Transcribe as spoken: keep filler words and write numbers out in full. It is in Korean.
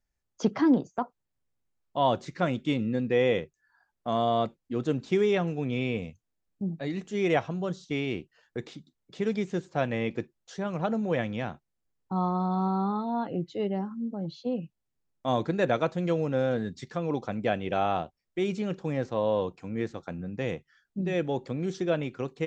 직항이 있어? 어, 직항 있긴 있는데, 어, 요즘 티웨이 항공이 응. 일주일에 한 번씩 그 키, 키르기스스탄에 그 출항을 하는 모양이야. 아, 일주일에 한 번씩? 어, 근데 나 같은 경우는 직항으로 간 게 아니라 베이징을 통해서 경유해서 갔는데, 응. 근데 뭐 경유 시간이 그렇게